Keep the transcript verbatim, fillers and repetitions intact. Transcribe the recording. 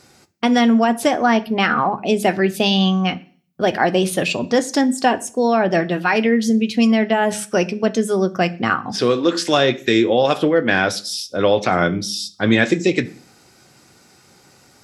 And then what's it like now? Is everything, like, are they social distanced at school? Are there dividers in between their desks? Like, what does it look like now? So it looks like they all have to wear masks at all times. I mean, I think they could